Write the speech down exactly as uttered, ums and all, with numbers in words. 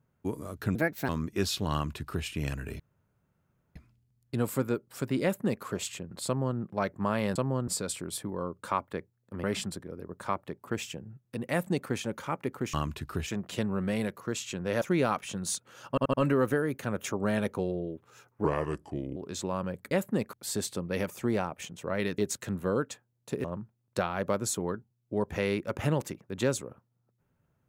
convert from Islam to Christianity. You know, for the for the ethnic Christian, someone like my someone ancestors who are Coptic, I mean, generations ago they were Coptic Christian. An ethnic Christian, a Coptic Christian, um, to Christian can remain a Christian. They have three options under a very kind of tyrannical, radical Islamic ethnic system. They have three options, right? It, it's convert to Islam, die by the sword, or pay a penalty, the jizya.